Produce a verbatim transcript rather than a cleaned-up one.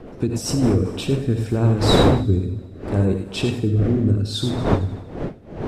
Specio ĉefe flava sube kaj ĉefe bruna supre.